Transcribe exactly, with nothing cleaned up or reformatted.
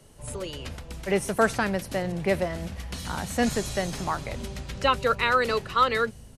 sleeve. But it's the first time it's been given uh, since it's been to market. Doctor Aaron O'Connor